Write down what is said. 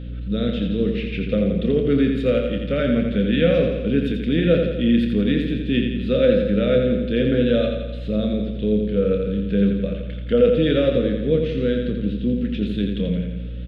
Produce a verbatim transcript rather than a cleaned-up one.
Znači doći će tamo drobilica i taj materijal reciklirati i iskoristiti za izgradnju temelja samog tog retail parka. Kada ti radovi počnu, eto, pristupit će se i tome.